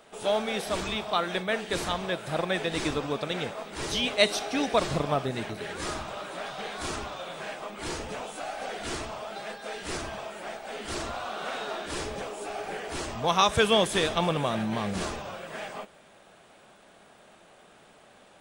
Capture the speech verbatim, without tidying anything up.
कौमी assembly parliament के सामने धरने देने की जरूरत नहीं है, जी एच क्यू पर धरना देने की जरूरत है। मुहाफिजों से अमन मांगना।